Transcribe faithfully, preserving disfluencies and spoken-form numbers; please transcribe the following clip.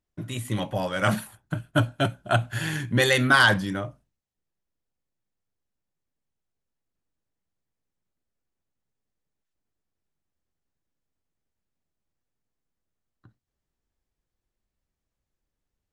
Tantissimo povero. Me la immagino.